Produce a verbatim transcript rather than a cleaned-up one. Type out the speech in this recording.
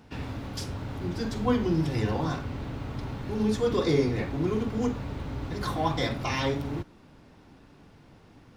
กูจะช่วยมึงไงแล้วอ่ะมึงไม่ช่วยตัวเองเนี่ยกูไม่รู้จะพูดไอ้คอแหบตาย